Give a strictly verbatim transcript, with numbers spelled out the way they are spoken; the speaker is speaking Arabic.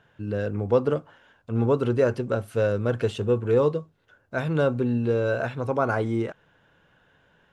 المبادرة المبادرة دي هتبقى في مركز شباب رياضة. احنا بال احنا طبعا عي...